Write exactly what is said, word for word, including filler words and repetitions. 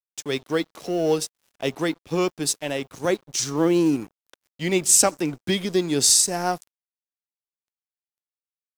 to a great cause, a great purpose, and a great dream. You need something bigger than yourself.